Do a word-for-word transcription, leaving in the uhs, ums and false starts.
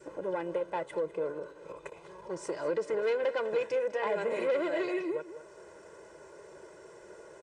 ഒരു one day patch വർക്കേ ഉള്ളൂ. ഒരു സിനിമയും കൂടെ കംപ്ലീറ്റ് ചെയ്തിട്ടാണ്